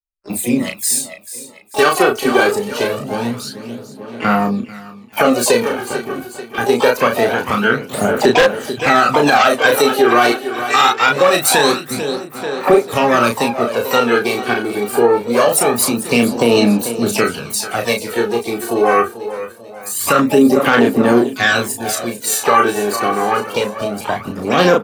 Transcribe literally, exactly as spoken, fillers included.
in Phoenix. They also have two guys in Jalen Williams. Um, from the same draft. I think that's my favorite Thunder uh, tidbit. Uh, but no, I, I think you're right. Uh, I wanted to quick call on, I think, with the Thunder game kind of moving forward. We also have seen Cam Payne's resurgence. I think if you're looking for something to kind of note as this week started and has gone on, Cam Payne's back in the lineup.